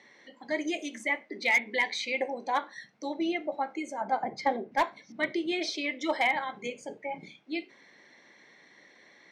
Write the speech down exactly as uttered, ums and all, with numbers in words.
अगर ये exact jet black shade होता तो भी ये बहुत ही ज़्यादा अच्छा लगता, बट ये शेड जो है आप देख सकते हैं ये